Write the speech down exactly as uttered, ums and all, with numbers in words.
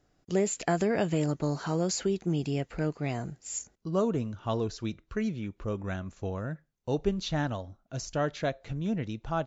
List other available Holosuite media programs. Loading Holosuite preview program for Open Channel, a Star Trek community podcast.